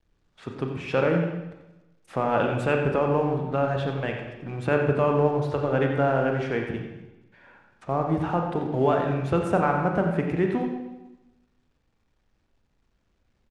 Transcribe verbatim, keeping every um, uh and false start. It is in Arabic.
في الطب الشرعي. فالمساعد بتاعه اللي هو ده هشام ماجد، المساعد بتاعه اللي هو مصطفى غريب ده غبي شويتين. فبيتحطوا، هو المسلسل عامة فكرته